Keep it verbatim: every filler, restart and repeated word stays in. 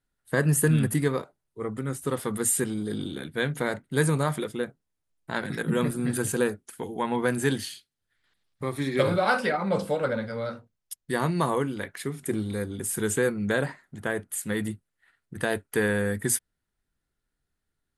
فقعد نستنى امم. النتيجه بقى وربنا يسترها. فبس ال- ال- الفهم، فلازم اضيع في الافلام، عامل المسلسلات وما بنزلش، ما فيش طب جو. ابعت لي يا عم اتفرج انا كمان. يا عم هقول لك، شفت ال- ال- الثلاثيه امبارح بتاعت اسمها ايه دي، بتاعت آه، كيس